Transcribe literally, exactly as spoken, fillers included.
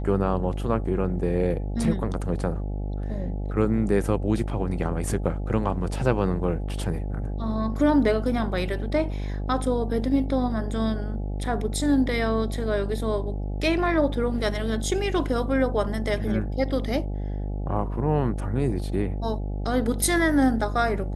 중학교나 뭐 초등학교 이런데 체육관 같은 거 있잖아. 어. 그런 데서 모집하고 있는 게 아마 있을 거야. 그런 거 한번 찾아보는 걸 추천해, 나는. 아, 그럼 내가 그냥 막 이래도 돼? 아, 저 배드민턴 완전 잘 못 치는데요. 제가 여기서 뭐 게임하려고 들어온 게 아니라 그냥 취미로 배워보려고 왔는데 그냥 음. 이렇게 해도 돼? 아, 그럼 당연히 되지. 어, 아니 못 치는 애는 나가 이러고.